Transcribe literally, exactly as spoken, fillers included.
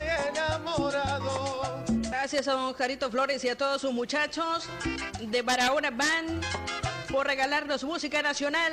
Gracias a don Jarito Flores y a todos sus muchachos de Barahona Band por regalarnos música nacional.